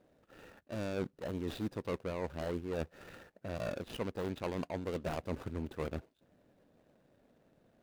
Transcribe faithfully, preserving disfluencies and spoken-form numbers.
Uh, en je ziet dat ook wel, hij, uh, uh, zometeen zal een andere datum genoemd worden.